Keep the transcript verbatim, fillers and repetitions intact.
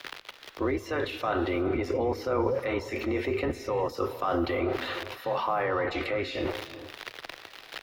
Research funding is also a significant source of funding for higher education.